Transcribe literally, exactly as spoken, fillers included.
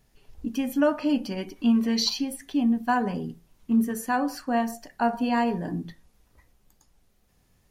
It is located in the Shiskin Valley, in the southwest of the island.